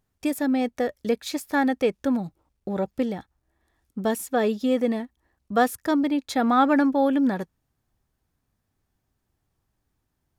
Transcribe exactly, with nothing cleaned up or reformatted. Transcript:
കൃത്യസമയത്ത് ലക്ഷ്യസ്ഥാനത്ത് എത്തുമോ ഉറപ്പില്ല. ബസ് വൈകിയതിന് ബസ് കമ്പനി ക്ഷമാപണം പോലും നട